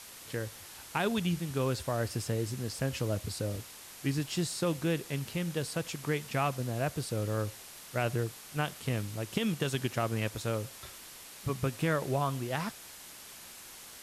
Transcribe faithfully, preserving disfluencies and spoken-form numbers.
I would even go as far as to say it's an essential episode because it's just so good. And Kim does such a great job in that episode, or rather not Kim, like Kim does a good job in the episode, but, but Garrett Wang, the act,